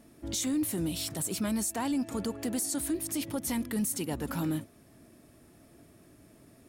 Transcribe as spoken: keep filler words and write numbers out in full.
Schön für mich, dass ich meine Styling-Produkte bis zu fünfzig Prozent günstiger bekomme.